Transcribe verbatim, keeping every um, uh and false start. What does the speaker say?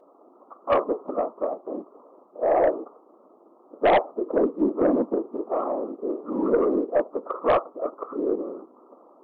focused about crossing, and that's because the images you find is really at the crux of creating